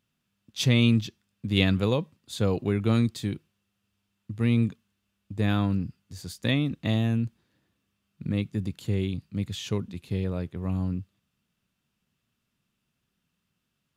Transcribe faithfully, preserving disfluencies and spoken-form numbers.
change the envelope. So we're going to bring down the sustain and make the decay, make a short decay like around